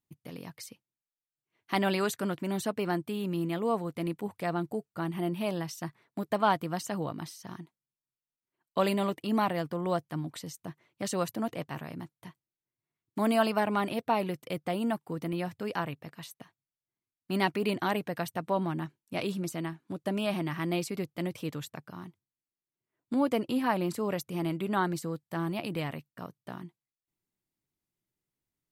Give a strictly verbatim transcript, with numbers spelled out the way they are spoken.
suunnittelijaksi. Hän oli uskonut minun sopivan tiimiin ja luovuuteni puhkeavan kukkaan hänen hellässä, mutta vaativassa huomassaan. Olin ollut imarreltu luottamuksesta ja suostunut epäröimättä. Moni oli varmaan epäillyt, että innokkuuteni johtui Ari-Pekasta. Minä pidin Ari-Pekasta pomona ja ihmisenä, mutta miehenä hän ei sytyttänyt hitustakaan. Muuten ihailin suuresti hänen dynaamisuuttaan ja idearikkauttaan.